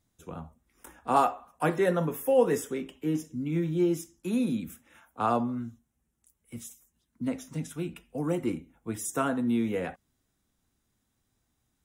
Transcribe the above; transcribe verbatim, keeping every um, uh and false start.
as well. Uh, idea number four this week is New Year's Eve. Um, it's next, next week already. We're starting a new year.